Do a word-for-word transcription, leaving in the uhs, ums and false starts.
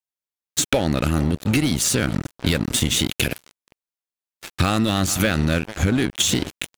spanade han mot Grisön genom sin kikare. Han och hans vänner höll utkik